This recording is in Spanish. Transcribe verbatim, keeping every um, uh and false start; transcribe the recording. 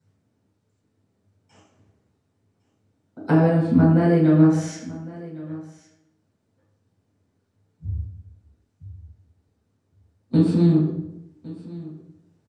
A ver, mandale nomás, mandale nomás. Uh-huh. Uh-huh.